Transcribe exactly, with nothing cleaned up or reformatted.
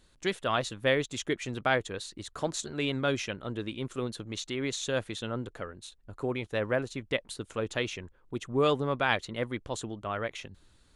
Drift ice of various descriptions about us is constantly in motion under the influence of mysterious surface and undercurrents, according to their relative depths of flotation, which whirl them about in every possible direction.